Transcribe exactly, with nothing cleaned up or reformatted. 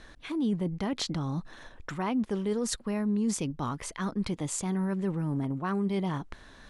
Henny the Dutch doll dragged the little square music box out into the center of the room and wound it up.